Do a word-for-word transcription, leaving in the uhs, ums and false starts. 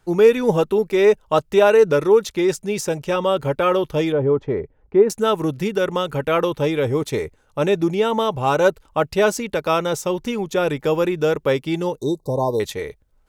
ઉમેર્યું હતું કે, અત્યારે દરરોજ કેસની સંખ્યામાં ઘટાડો થઈ રહ્યો છે, કેસના વૃદ્ધિદરમાં ઘટાડો થઈ રહ્યો છે અને દુનિયામાં ભારત અઠ્યાસી ટકાના સૌથી ઊંચા રિકવરી દર પૈકીનો એક ધરાવે છે.